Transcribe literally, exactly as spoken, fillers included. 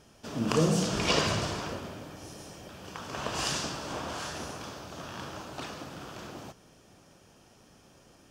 Entrance.